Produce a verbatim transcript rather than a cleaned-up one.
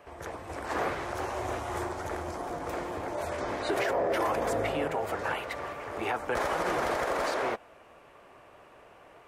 The chalk drawings appeared overnight. We have been unable to explain.